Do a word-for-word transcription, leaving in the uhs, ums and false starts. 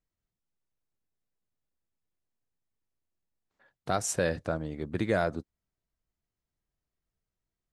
Tá certo, amiga. Obrigado.